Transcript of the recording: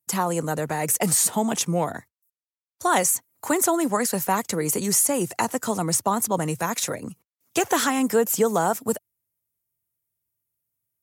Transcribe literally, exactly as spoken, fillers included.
Italian leather bags, and so much more. Plus, Quince only works with factories that use safe, ethical, and responsible manufacturing. Get the high-end goods you'll love with